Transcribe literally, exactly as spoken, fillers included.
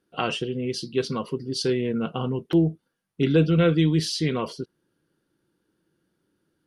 Ɛecrin n yiseggasen ɣef udlis-agi n Anutu, yella-d unadi wis sin ɣef tutlayt.